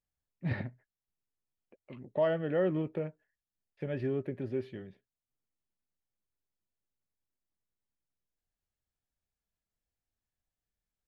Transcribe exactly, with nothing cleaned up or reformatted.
Qual é a melhor luta, cena de luta entre os dois filmes?